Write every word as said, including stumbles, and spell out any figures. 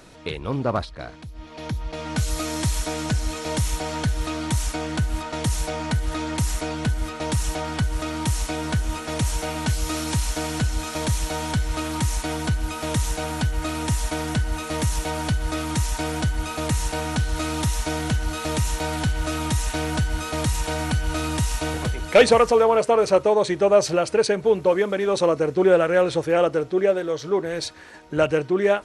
en Onda Vasca. Kaixo, arratsalde, buenas tardes a todos y todas, las tres en punto. Bienvenidos a la tertulia de la Real Sociedad, la tertulia de los lunes, la tertulia